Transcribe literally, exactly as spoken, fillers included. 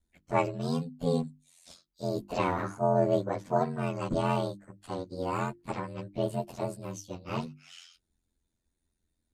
Actualmente eh, trabajo de igual forma en el área de contabilidad para una empresa transnacional